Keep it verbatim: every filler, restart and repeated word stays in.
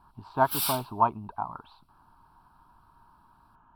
His sacrifice whitened ours.